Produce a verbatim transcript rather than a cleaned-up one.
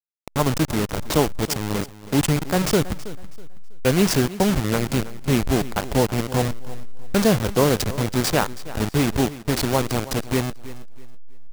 他们自己的咒也成为狐群干涉体，人因此风平浪静，退一步海阔天空。但在很多的情况之下，能退一步就是万丈深渊。